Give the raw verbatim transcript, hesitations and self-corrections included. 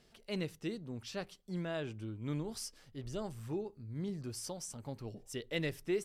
N F T, donc chaque image de nounours, eh bien vaut mille deux cent cinquante euros. C'est N F T,